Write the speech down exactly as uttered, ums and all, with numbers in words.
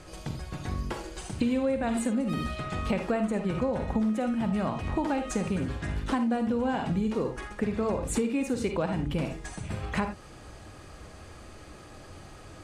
비오에이 방송은 객관적이고 공정하며 포괄적인 한반도와 미국 그리고 세계 소식과 함께 각